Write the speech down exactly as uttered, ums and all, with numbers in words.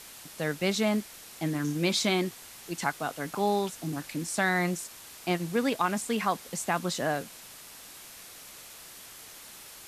their vision and their mission. We talk about their goals and their concerns, and really honestly help establish a